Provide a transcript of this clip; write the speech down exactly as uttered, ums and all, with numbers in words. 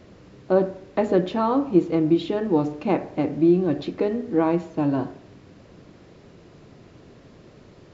a as a child his ambition was capped at being a chicken rice seller